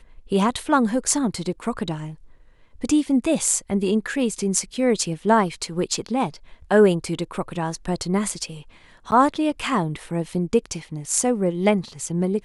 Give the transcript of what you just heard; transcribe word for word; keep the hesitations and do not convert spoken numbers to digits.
he had flung hooks onto the crocodile. But even this and the increased insecurity of life to which it led, owing to the crocodile's pertinacity, hardly account for a vindictiveness so relentless and malignant.